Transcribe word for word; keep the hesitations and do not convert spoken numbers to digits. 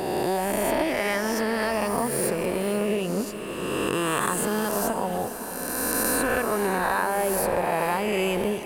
hace una cosa como súper bonita y súper alegre